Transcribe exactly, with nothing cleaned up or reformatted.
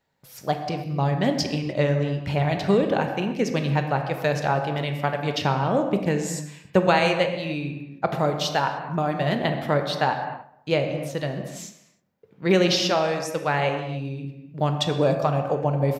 reflective moment in early parenthood, I think, is when you have like your first argument in front of your child, because the way that you approach that moment and approach that, yeah, incidents really shows the way you want to work on it or want to move